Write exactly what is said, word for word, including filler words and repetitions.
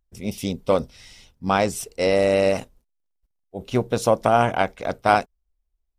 enfim, todo. Mas é, o que o pessoal está tá